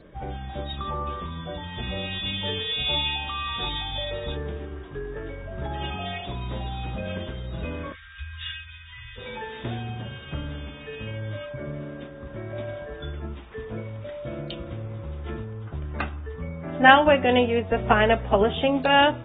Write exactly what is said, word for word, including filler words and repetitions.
Now we're going to use the finer polishing burr